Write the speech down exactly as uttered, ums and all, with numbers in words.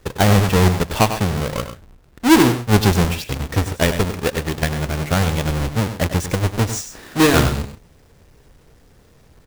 I enjoyed the talking more, mm. which is interesting because I think that every time that I'm trying it, I'm like, oh, I discovered this. Yeah. Um,